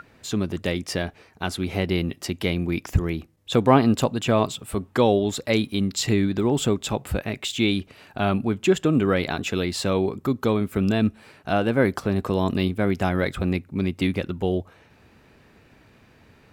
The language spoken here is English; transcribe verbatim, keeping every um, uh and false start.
some of the data as we head in to game week three. So Brighton top the charts for goals, eight in two. They're also top for X G um, with just under eight actually. So good going from them. Uh, they're very clinical, aren't they? Very direct when they when they do get the ball.